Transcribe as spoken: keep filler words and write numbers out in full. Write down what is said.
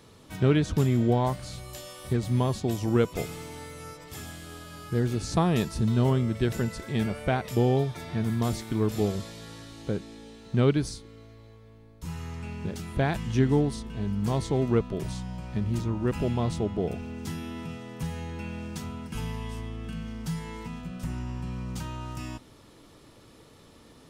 Notice when he walks, his muscles ripple. There's a science in knowing the difference in a fat bull and a muscular bull. But notice that fat jiggles and muscle ripples, and he's a ripple muscle bull.